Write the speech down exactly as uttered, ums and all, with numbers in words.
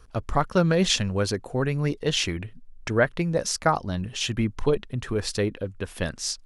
A proclamation was accordingly issued directing that Scotland should be put into a state of defence.